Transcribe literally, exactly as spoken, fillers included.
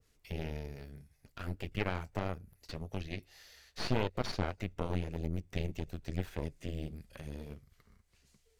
eh, anche pirata, diciamo così, si è passati poi alle emittenti a tutti gli effetti, eh,